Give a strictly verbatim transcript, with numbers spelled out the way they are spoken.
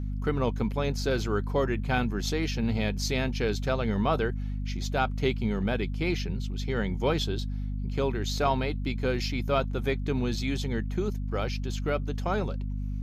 Criminal complaint says a recorded conversation had Sanchez telling her mother she stopped taking her medications, was hearing voices, and killed her cellmate because she thought the victim was using her toothbrush to scrub the toilet.